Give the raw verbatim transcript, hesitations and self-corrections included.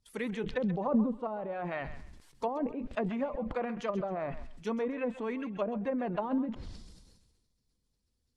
Fridge ਉੱਤੇ ਬਹੁਤ ਗੁੱਸਾ ਆ ਰਿਹਾ ਹੈ। ਕੌਣ ਇੱਕ ਅਜਿਹਾ ਉਪਕਰਨ ਚਾਹੁੰਦਾ ਹੈ ਜੋ ਮੇਰੀ ਰਸੋਈ ਨੂੰ ਬਰਫ਼ ਦੇ ਮੈਦਾਨ ਵਿੱਚ